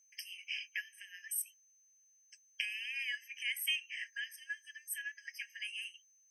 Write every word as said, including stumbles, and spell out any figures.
Ela falava assim, é, eu fiquei assim, quando eu falei, não, vou dar um salve aqui, eu falei, ei,